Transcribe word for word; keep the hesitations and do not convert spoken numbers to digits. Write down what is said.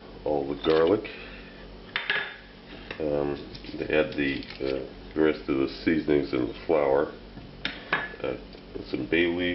all the garlic. Um, add the uh, rest of the seasonings and the flour. Uh, some bay leaves.